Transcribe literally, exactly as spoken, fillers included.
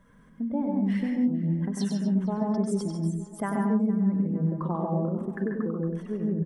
And then, as from a far distance sounded in her ear the call of the cuckoo through